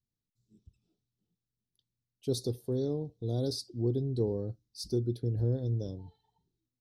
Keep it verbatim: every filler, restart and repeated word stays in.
Just a frail, latticed wooden door stood between her and them.